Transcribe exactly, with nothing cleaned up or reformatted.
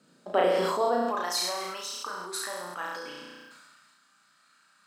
Pareja joven por la Ciudad de México en busca de un parto digno.